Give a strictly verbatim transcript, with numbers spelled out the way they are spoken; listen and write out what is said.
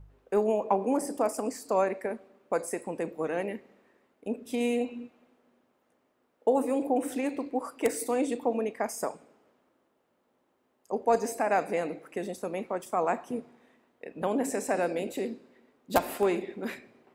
eu, alguma situação histórica, pode ser contemporânea, em que houve um conflito por questões de comunicação. Ou pode estar havendo, porque a gente também pode falar que não necessariamente já foi, né?